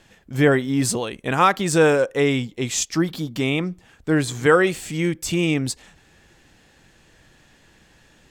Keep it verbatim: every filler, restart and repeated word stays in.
very easily. And hockey's a, a, a streaky game. There's very few teams